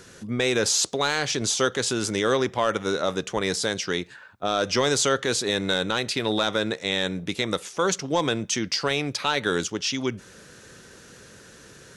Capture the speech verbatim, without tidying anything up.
made a splash in circuses in the early part of the of the twentieth century. Uh, joined the circus in uh, nineteen eleven and became the first woman to train tigers, which she would